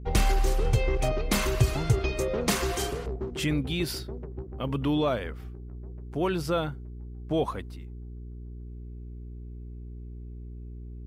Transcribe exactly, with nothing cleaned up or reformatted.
Чингиз Абдуллаев. Польза похоти.